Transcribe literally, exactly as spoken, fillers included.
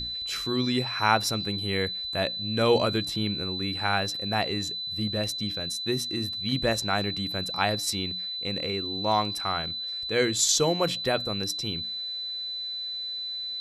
truly have something here that no other team in the league has, and that is the best defense. This is the best Niner defense I have seen in a long time. There is so much depth on this team.